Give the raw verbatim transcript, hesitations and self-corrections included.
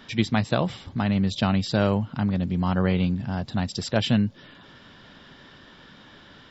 Introduce myself. My name is Johnny So. I'm going to be moderating uh, tonight's discussion.